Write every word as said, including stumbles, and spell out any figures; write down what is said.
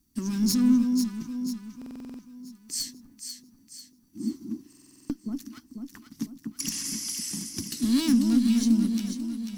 Lorenzo? What? What? What? I am not using the